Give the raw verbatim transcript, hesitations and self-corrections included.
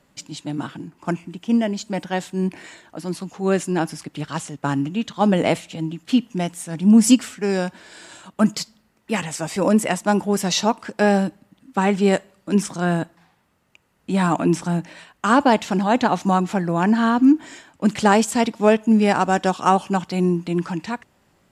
nicht mehr machen, konnten die Kinder nicht mehr treffen aus unseren Kursen. Also es gibt die Rasselbande, die Trommeläffchen, die Piepmetze, die Musikflöhe. Und ja, das war für uns erstmal ein großer Schock, äh, weil wir unsere, ja, unsere Arbeit von heute auf morgen verloren haben. Und gleichzeitig wollten wir aber doch auch noch den, den Kontakt